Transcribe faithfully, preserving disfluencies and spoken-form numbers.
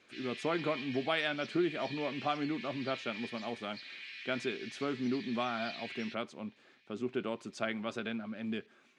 überzeugen konnten. Wobei er natürlich auch nur ein paar Minuten auf dem Platz stand, muss man auch sagen. Ganze zwölf Minuten war er auf dem Platz und versuchte dort zu zeigen, was er denn am Ende